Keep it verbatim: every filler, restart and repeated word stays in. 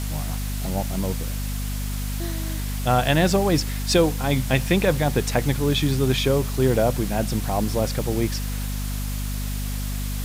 I'm over it. Uh, and as always, so I, I think I've got the technical issues of the show cleared up. We've had some problems the last couple of weeks.